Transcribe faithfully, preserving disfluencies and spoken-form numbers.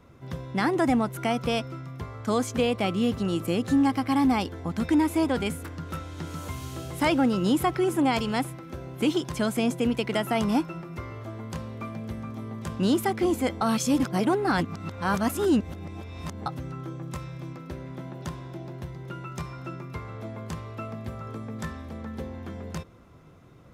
何度でも使えて、投資で得た利益に税金がかからないお得な制度です。最後にニーサクイズがあります。ぜひ挑戦してみてくださいね。ニーサクイズ、あ、シェードカイロンナー、あ、バシーン。